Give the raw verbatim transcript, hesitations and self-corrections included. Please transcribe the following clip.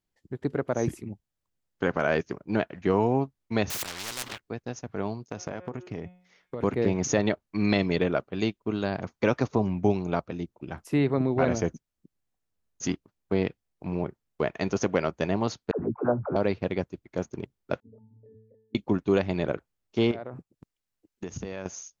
Yo estoy Sí, preparadísimo. preparadísimo. No, yo me sabía la respuesta a esa pregunta, ¿sabes por qué? Porque en Porque ese año me miré la película, creo que fue un boom la película, sí, fue muy para buena. ser, sí, fue muy buena. Entonces, bueno, tenemos películas, palabras y jergas típicas de Nicolás y cultura general. ¿Qué Claro. deseas